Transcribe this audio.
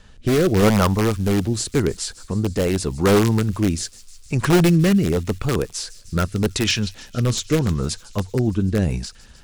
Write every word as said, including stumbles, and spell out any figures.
Here were a number of noble spirits from the days of Rome and Greece, including many of the poets, mathematicians, and astronomers of olden days,